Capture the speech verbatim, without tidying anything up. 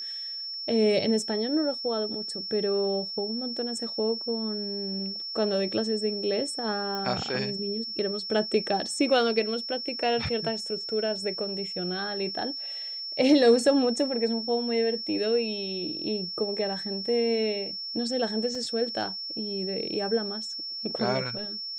Eh, en español no lo he jugado mucho, pero juego un montón a ese juego con cuando doy clases de inglés Ah, a, a sí. mis niños y queremos practicar. Sí, cuando queremos practicar ciertas estructuras de condicional y tal, eh, lo uso mucho porque es un juego muy divertido y, y como que a la gente, no sé, la gente se suelta y, de- y habla más cuando Claro. juega.